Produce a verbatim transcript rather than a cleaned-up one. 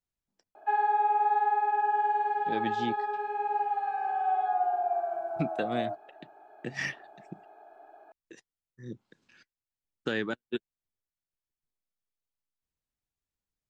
يبقى بلجيكا. تمام. طيب أنا